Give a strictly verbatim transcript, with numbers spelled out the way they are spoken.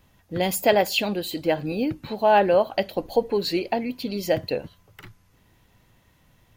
L'installation de ce dernier pourra alors être proposée à l'utilisateur.